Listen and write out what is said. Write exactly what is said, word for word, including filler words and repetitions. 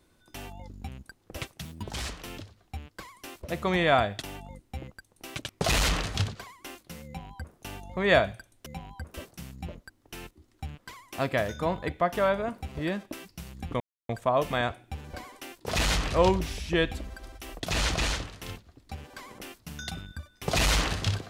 Hé, kom hier jij. Kom hier. Oké, okay, kom. Ik pak jou even. Hier. Kom fout, maar ja. Oh shit.